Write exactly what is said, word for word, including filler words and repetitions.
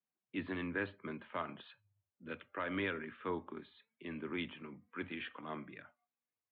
is an investment funds that primarily focus in the region of British Columbia.